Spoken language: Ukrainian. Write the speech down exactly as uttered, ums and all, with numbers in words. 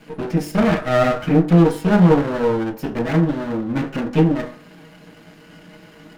От і все. А крім того всього, це банально меркантильна